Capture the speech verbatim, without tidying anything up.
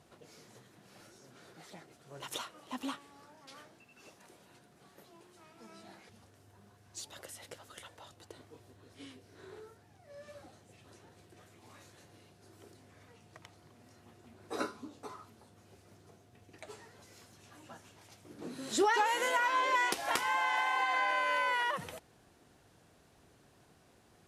Lève-la, lève-la. J'espère que c'est elle qui va ouvrir la porte, putain. Joyeux